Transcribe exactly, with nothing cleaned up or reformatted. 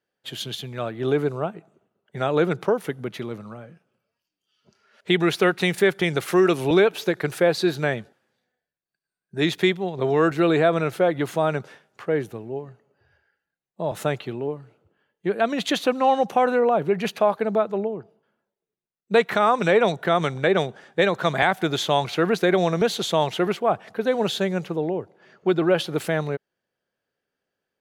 righteousness in your life. You're living right. You're not living perfect, but you're living right. Hebrews thirteen fifteen, the fruit of lips that confess His name. These people, the words really have an effect. You'll find them, praise the Lord. Oh, thank you, Lord. I mean, it's just a normal part of their life. They're just talking about the Lord. They come and they don't come and they don't they don't come after the song service. They don't want to miss the song service. Why? Because they want to sing unto the Lord with the rest of the family.